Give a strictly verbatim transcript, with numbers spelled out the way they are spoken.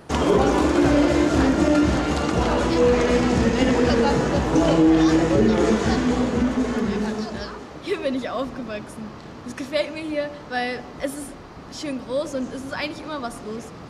Hier bin ich aufgewachsen. Es gefällt mir hier, weil es ist schön groß und es ist eigentlich immer was los.